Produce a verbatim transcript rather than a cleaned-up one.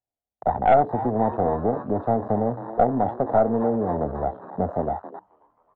Yani on sekiz maç oldu. Geçen sene on maçta Carmelo'yu yolladılar mesela.